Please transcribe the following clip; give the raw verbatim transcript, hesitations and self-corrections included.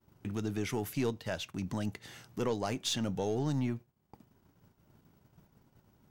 with a visual field test. We blink little lights in a bowl, and you